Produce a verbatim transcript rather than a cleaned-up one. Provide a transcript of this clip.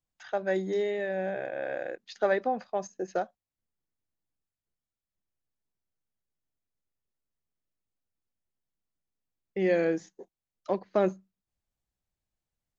Travailler, heu, tu travailles pas en France, c'est ça? Et heu, c enfin